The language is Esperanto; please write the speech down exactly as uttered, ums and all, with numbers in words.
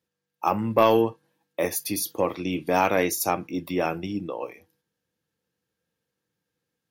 Ambaŭ estis por li veraj samideaninoj.